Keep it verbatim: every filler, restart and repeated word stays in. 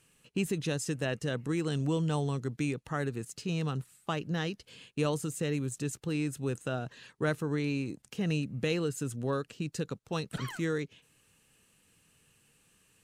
He suggested that uh, Breland will no longer be a part of his team on fight night. He also said he was displeased with uh, referee Kenny Bayless's work. He took a point from Fury